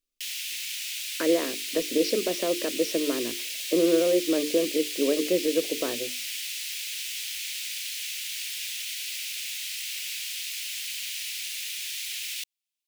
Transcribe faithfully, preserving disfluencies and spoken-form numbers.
Allà, decideixen passar el cap de setmana en una de les mansions estiuenques desocupades.